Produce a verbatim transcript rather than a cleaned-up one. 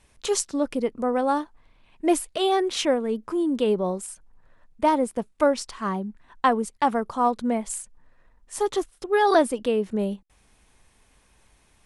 Just look at it, Marilla. Miss Anne Shirley, Green Gables. That is the first time I was ever called Miss. Such a thrill as it gave me.